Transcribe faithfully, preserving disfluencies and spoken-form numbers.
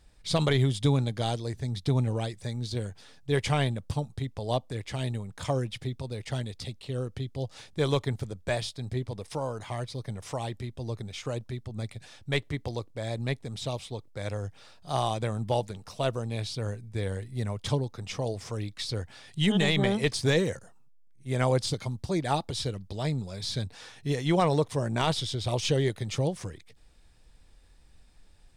somebody who's doing the godly things, doing the right things. They're they're trying to pump people up. They're trying to encourage people. They're trying to take care of people. They're looking for the best in people. The forward hearts looking to fry people, looking to shred people, make make people look bad, make themselves look better. Uh, they're involved in cleverness. They're they're you know total control freaks. They're you mm-hmm. name it, it's there. You know, it's the complete opposite of blameless. And yeah, you want to look for a narcissist, I'll show you a control freak.